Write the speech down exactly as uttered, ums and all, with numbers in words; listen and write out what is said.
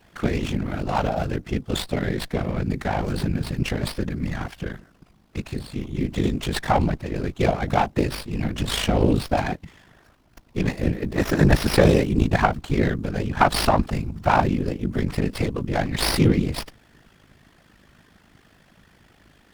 equation where a lot of other people's stories go, and the guy wasn't as interested in me after, because you, you didn't just come with it. You're like, yo, I got this. You know, it just shows that, you know, it, it's not necessarily that you need to have gear, but that you have something, value that you bring to the table beyond. You're serious.